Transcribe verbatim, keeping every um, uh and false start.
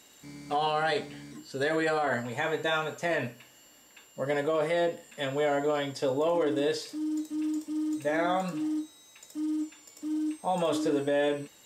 Alright, so there we are. We have it down to ten. We're going to go ahead and we are going to lower this down almost to the bed.